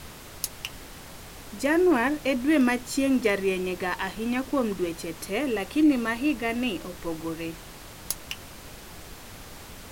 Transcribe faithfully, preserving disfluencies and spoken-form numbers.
Januar e dwe ma chieng' jarieny ga ahinya kuom dweche te, lakini ma higa ni opogore.